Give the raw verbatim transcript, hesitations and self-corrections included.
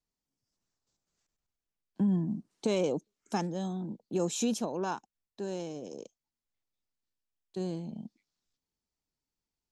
嗯，对，反正有需求了，对对。